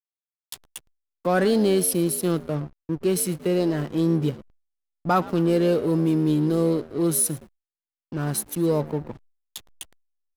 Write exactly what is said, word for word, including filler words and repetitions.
Curry na-esi ísì ụtọ nke sitere na India gbakwunyere omimi na ose na stew ọkụkọ.